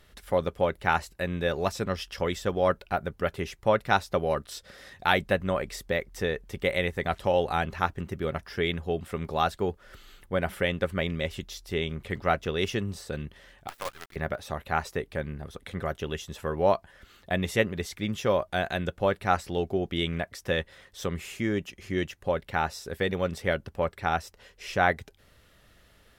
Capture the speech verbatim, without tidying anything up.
for the podcast in the Listener's Choice Award at the British Podcast Awards. I did not expect to, to get anything at all, and happened to be on a train home from Glasgow when a friend of mine messaged saying congratulations, and I thought they were being a bit sarcastic, and I was like, congratulations for what? And they sent me the screenshot, uh, and the podcast logo being next to some huge, huge podcasts. If anyone's heard the podcast Shagged